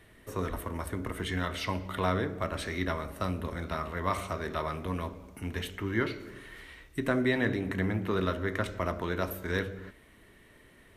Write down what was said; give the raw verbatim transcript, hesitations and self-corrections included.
de la formación profesional son clave para seguir avanzando en la rebaja del abandono de estudios y también el incremento de las becas para poder acceder